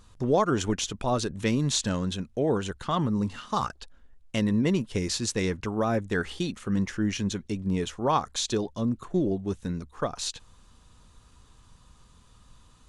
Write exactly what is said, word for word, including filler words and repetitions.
The waters which deposit vein stones and ores are commonly hot, and in many cases they have derived their heat from intrusions of igneous rock still uncooled within the crust.